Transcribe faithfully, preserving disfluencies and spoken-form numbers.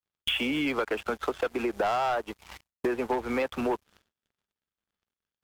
questão de sociabilidade, desenvolvimento motor,